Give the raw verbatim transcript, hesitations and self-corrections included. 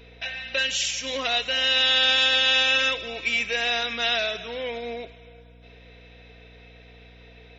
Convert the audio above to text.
الشهداء إذا ما دعوا